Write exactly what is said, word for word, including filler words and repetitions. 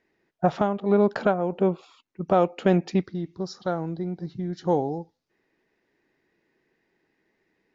I found a little crowd of about twenty people surrounding the huge hall.